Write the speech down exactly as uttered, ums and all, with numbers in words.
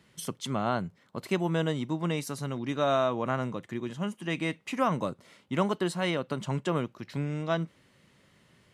수 없지만 어떻게 보면은 이 부분에 있어서는 우리가 원하는 것 그리고 이제 선수들에게 필요한 것 이런 것들 사이에 어떤 정점을 그 중간